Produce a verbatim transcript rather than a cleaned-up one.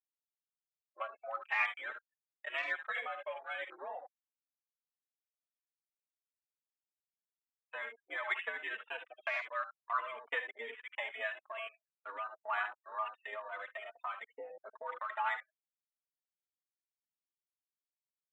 much more tackier, and then you're pretty much all ready to roll. So, you know, we showed you the system sampler, our little kit that gives you the K B S clean, the run flat, the run seal, everything inside the kit. Of course, our diamond.